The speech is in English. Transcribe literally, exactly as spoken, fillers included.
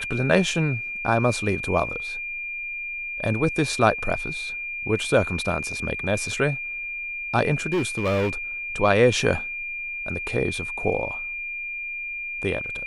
explanation I must leave to others. And with this slight preface, which circumstances make necessary, I introduce the world to Ayesha and the Caves of Kor. The Editor.